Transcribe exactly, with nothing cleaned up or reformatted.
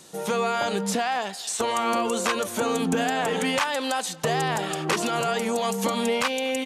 Feel I unattached. Somehow I was in a feeling bad. Baby, I am not your dad. It's not all you want from me.